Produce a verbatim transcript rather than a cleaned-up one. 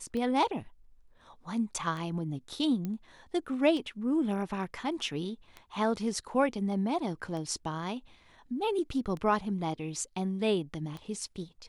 Shakespeare letter. One time when the king, the great ruler of our country, held his court in the meadow close by, many people brought him letters and laid them at his feet.